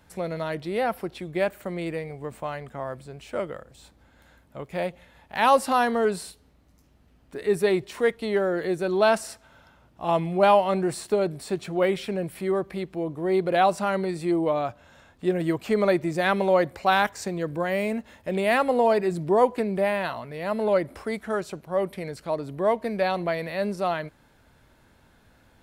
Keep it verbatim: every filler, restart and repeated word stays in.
insulin and I G F, which you get from eating refined carbs and sugars. Okay? Alzheimer's is a trickier, is a less um, well understood situation, and fewer people agree. But Alzheimer's, you, uh, you know, you accumulate these amyloid plaques in your brain, and the amyloid is broken down. The amyloid precursor protein is called, is broken down by an enzyme.